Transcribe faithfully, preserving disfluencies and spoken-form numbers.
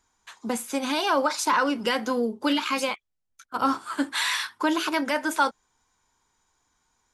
بس نهاية وحشة قوي بجد وكل حاجة. اه. كل حاجة بجد صعبة.